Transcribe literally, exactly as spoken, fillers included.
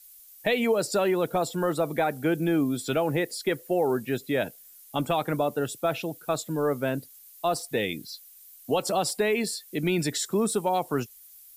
Hey, U S Cellular customers, I've got good news, so don't hit skip forward just yet. I'm talking about their special customer event, Us Days. What's Us Days? It means exclusive offers